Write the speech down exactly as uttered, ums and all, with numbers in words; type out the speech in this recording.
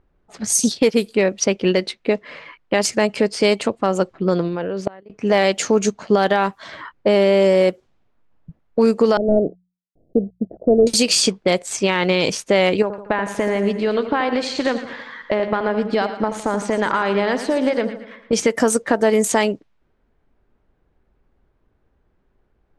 Atması gerekiyor bir şekilde çünkü gerçekten kötüye çok fazla kullanım var. Özellikle çocuklara e, uygulanan psikolojik şiddet, yani işte yok ben senin videonu paylaşırım, e, bana video atmazsan seni ailene söylerim, işte kazık kadar insan